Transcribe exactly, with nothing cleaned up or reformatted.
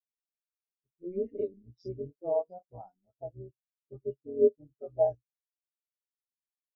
Y gwir yw y bydd yn dod ar flaen oherwydd bod y byd yn rhyfedd.